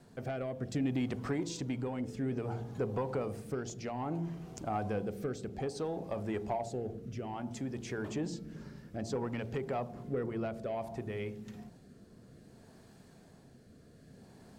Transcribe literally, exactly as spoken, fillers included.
I've had opportunity to preach, to be going through the, the book of First John, uh, the, the first epistle of the Apostle John to the churches. And so we're going to pick up where we left off today.